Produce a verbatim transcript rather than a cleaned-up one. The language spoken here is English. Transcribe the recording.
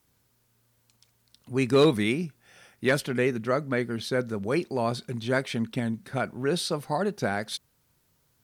Wegovy. Yesterday, the drug maker said the weight loss injection can cut risks of heart attacks.